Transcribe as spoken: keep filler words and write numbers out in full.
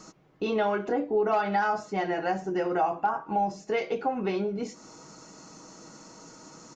Inoltre curò in Austria e nel resto d'Europa mostre e convegni di